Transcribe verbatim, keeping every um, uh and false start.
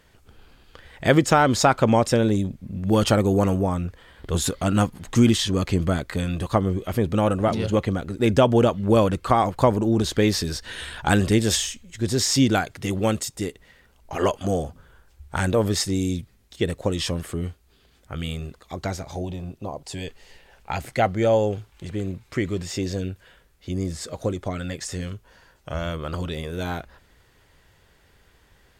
Every time Saka, Martinelli were trying to go one-on-one, there was enough. Grealish was working back, and I can't remember, I think it's Bernardo and Wright yeah. was working back. They doubled up well. They covered all the spaces, and they just you could just see like they wanted it a lot more. And obviously, yeah, the quality shone through. I mean, our guys like Holding not up to it. I've Gabriel, he's been pretty good this season. He needs a quality partner next to him, um, and Holding ain't that.